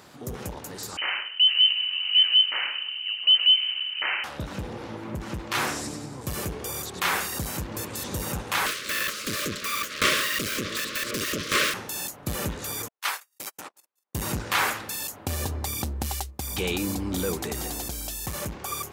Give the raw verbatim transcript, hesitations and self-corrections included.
Game loaded.